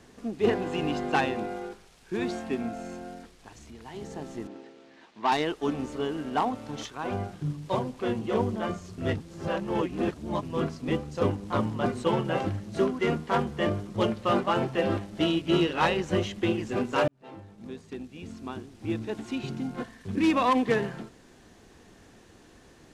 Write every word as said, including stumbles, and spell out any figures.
Werden sie nicht sein. Höchstens, dass sie leiser sind, weil unsere lauter schreien. Onkel Jonas mit seiner nimmt uns mit zum Amazonas, zu den Tanten und Verwandten, die die Reisespesen sanden. Müssen diesmal wir verzichten, lieber Onkel.